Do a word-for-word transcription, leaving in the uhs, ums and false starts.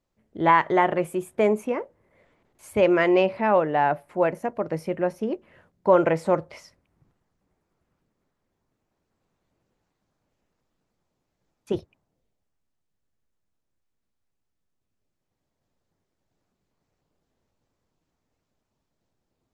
La, la resistencia se maneja o la fuerza, por decirlo así, con resortes. Sí,